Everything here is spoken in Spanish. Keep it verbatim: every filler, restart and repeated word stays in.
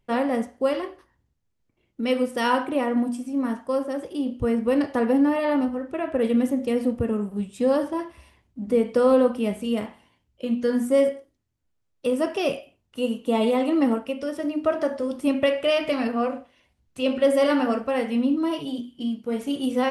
estaba en la escuela. Me gustaba crear muchísimas cosas y pues bueno, tal vez no era la mejor, pero, pero yo me sentía súper orgullosa de todo lo que hacía. Entonces, eso que, que, que hay alguien mejor que tú, eso no importa, tú siempre créete mejor, siempre sé la mejor para ti misma y, y pues sí, y sabes